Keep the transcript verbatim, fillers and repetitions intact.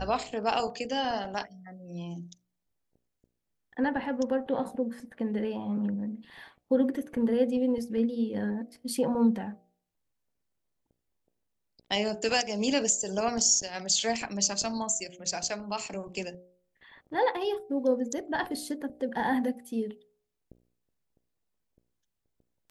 بحر بقى وكده. لا يعني. انا بحب برضو اخرج في اسكندريه يعني. خروجة اسكندريه دي بالنسبه لي آه، شيء ممتع. ايوه بتبقى جميلة، بس اللي هو مش مش رايح، مش عشان مصيف، مش عشان بحر وكده. لا لا، هي خروجه وبالذات بقى في الشتاء بتبقى اهدى كتير.